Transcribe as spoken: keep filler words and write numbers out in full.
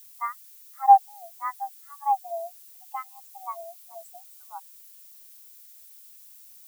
다 भारतनि राजस्थान रायजोनि बिकानेर जिल्लानि मोनसे सहर।